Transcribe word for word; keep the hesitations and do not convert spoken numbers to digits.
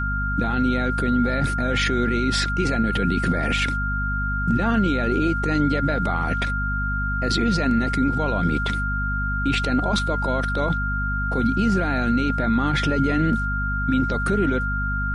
Dániel könyve, első rész, tizenötödik vers. Dániel étrendje bevált. Ez üzen nekünk valamit. Isten azt akarta, hogy Izrael népe más legyen, mint a körülött